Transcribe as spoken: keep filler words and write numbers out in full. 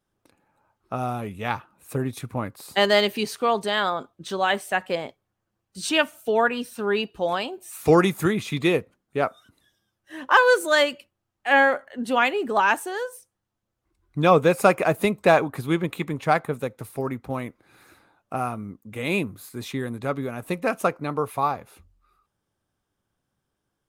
Uh, yeah, thirty-two points. And then if you scroll down, July second, did she have forty-three points? forty-three, she did. Yep. I was like, er, do I need glasses? No, that's like, I think that because we've been keeping track of like the forty point um, games this year in the W, and I think that's like number five.